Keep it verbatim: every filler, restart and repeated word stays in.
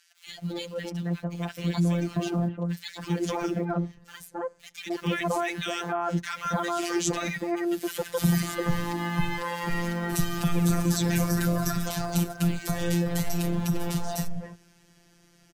Was mit dem neuen Finger kann man nicht verstehen.